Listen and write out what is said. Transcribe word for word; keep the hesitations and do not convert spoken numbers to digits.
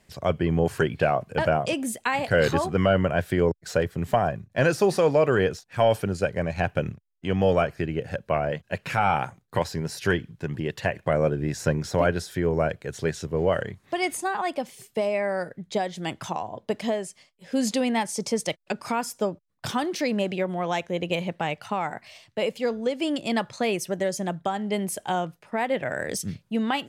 I'd be more freaked out about uh, ex- I code. Hope- Is at the moment I feel safe and fine. And it's also a lottery. It's how often is that going to happen? You're more likely to get hit by a car crossing the street than be attacked by a lot of these things. So I just feel like it's less of a worry. But it's not like a fair judgment call, because who's doing that statistic? Across the country, maybe you're more likely to get hit by a car. But if you're living in a place where there's an abundance of predators, mm. you might